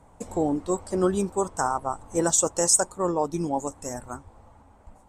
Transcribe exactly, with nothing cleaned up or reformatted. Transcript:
conto che non gli importava e la sua testa crollò di nuovo a terra.